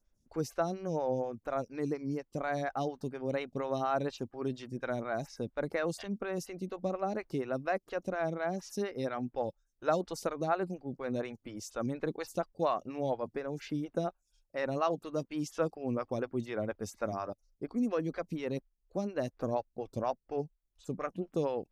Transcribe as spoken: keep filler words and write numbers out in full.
Quest'anno tra nelle mie tre auto che vorrei provare c'è pure G T tre R S, perché ho sempre sentito parlare che la vecchia tre R S era un po' l'auto stradale con cui puoi andare in pista, mentre questa qua, nuova, appena uscita, era l'auto da pista con la quale puoi girare per strada. E quindi voglio capire quando è troppo troppo, soprattutto